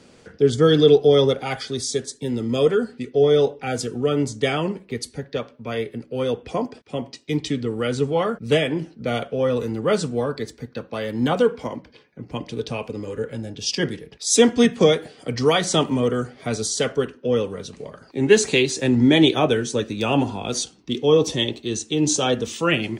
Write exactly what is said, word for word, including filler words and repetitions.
There's very little oil that actually sits in the motor. The oil, as it runs down, gets picked up by an oil pump, pumped into the reservoir. Then that oil in the reservoir gets picked up by another pump and pumped to the top of the motor and then distributed. Simply put, a dry sump motor has a separate oil reservoir. In this case, and many others like the Yamahas, the oil tank is inside the frame